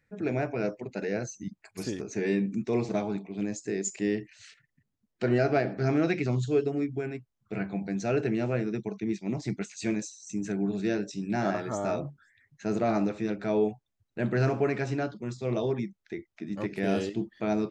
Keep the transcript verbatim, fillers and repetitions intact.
El problema de pagar por tareas y que pues Sí, se ve en todos los trabajos, incluso en este, es que terminas, va- pues a menos de que sea un sueldo muy bueno y recompensable, terminas valiéndote por ti mismo, ¿no? Sin prestaciones, sin seguro social, sin nada del ajá, Estado. Estás trabajando al fin y al cabo. La empresa no pone casi nada, tú pones toda la labor y te, y te ok. quedas tú pagando